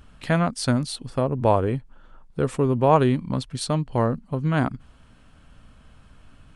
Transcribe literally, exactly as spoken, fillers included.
cannot sense without a body, therefore the body must be some part of man.